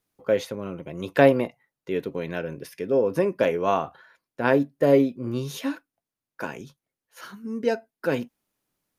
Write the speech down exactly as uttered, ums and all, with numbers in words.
紹介してもらうのがにかいめっていうところになるんですけど、前回はだいたいにひゃっかい、さんびゃっかい